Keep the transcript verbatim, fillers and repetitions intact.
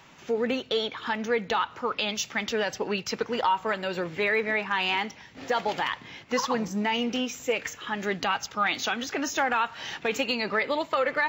forty-eight hundred dot per inch printer. That's what we typically offer, and those are very, very high end. Double that. This one's ninety-six hundred dots per inch. So I'm just going to start off by taking a great little photograph